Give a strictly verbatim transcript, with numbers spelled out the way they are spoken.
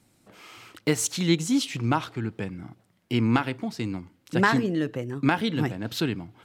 Est-ce qu'il existe une Marque Le Pen ? Et ma réponse est non. Marine Le Pen. Hein. Marine Le Pen, ouais. Absolument.